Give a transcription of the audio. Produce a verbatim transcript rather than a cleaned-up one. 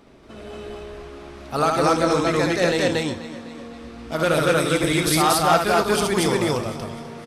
हालांकि लोग कहते हैं नहीं, अगर अगर गरीब साथ आते तो कुछ भी नहीं होता था।